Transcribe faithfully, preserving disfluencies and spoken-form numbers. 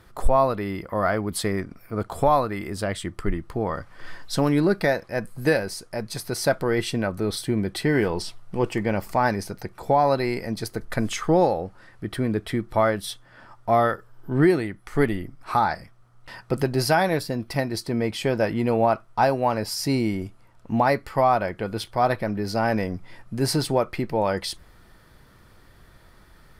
quality, or I would say the quality is actually pretty poor. So when you look at, at this, at just the separation of those two materials, what you're going to find is that the quality and just the control between the two parts are really pretty high. But the designer's intent is to make sure that, you know what, I want to see my product, or this product I'm designing, this is what people are expecting.